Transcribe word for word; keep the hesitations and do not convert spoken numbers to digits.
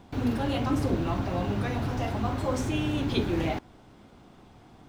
มึงก็เรียนต้องสูงเนาะแต่ว่ามึงก็ยังเข้าใจคำว่าโคซี่ผิดอยู่แหละ